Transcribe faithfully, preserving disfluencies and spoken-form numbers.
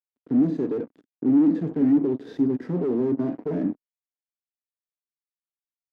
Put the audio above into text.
to miss it. We might have been able to see the trouble way back when.